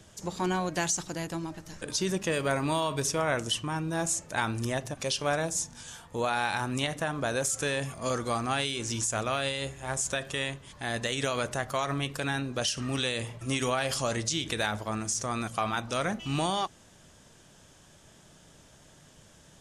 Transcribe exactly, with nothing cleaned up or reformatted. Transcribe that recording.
بخونه و درس خود ادامه بده. چیزی که برای ما بسیار ارزشمند است امنیت کشور است و امنیت هم به دست ارگان‌های ذی‌صلاح هست که در این رابطه کار میکنند به شمول نیروهای خارجی که در افغانستان اقامت دارند. ما